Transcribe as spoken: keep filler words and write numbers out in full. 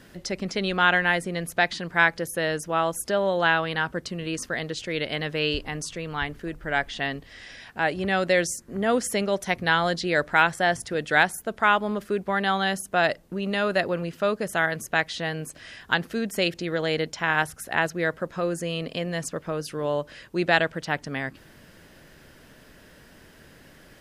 to continue modernizing inspection practices while still allowing opportunities for industry to innovate and streamline food production. Uh, you know, there's no single technology or process to address the problem of foodborne illness, but we know that when we focus our inspections on food safety-related tasks, as we are proposing in this proposed rule, we better protect Americans.